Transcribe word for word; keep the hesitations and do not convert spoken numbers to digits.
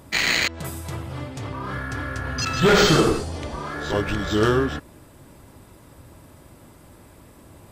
Yes, sir. Sergeant Zares.